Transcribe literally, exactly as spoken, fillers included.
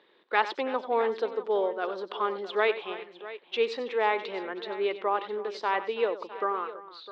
Grasping the horns of the bull that was upon his right hand, Jason dragged him until he had brought him beside the yoke of bronze.